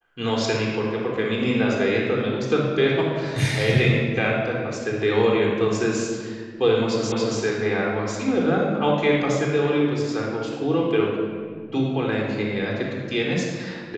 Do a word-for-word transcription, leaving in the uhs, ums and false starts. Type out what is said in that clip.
No sé ni por qué, porque a mí ni las galletas me gustan, pero a él le encanta el pastel de Oreo, entonces podemos hacerle algo así, ¿verdad? Aunque el pastel de Oreo pues es algo oscuro, pero tú con la ingenuidad que tú tienes,